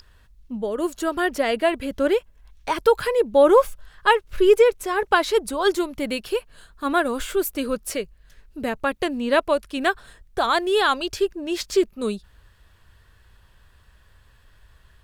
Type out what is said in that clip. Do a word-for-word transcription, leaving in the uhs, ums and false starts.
বরফ জমার জায়গার ভেতরে এতখানি বরফ আর ফ্রিজের চারপাশে জল জমতে দেখে আমার অস্বস্তি হচ্ছে। ব্যাপারটা নিরাপদ কিনা তা নিয়ে আমি ঠিক নিশ্চিত নই।